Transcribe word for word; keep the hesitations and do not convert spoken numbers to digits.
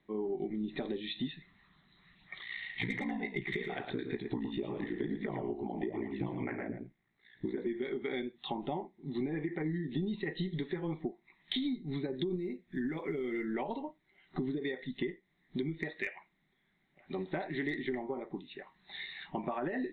au, au ministère de la Justice. Je vais quand même écrire à cette policière, je vais lui faire un recommandé en lui disant « Madame, vous avez vingt, trente ans, vous n'avez pas eu l'initiative de faire un faux. Qui vous a donné l'ordre que vous avez appliqué de me faire taire ?» Donc ça, je l'envoie à la policière. En parallèle,